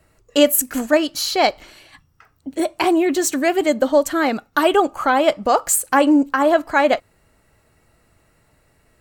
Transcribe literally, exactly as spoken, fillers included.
It's great shit. And you're just riveted the whole time. I don't cry at books. I, I have cried at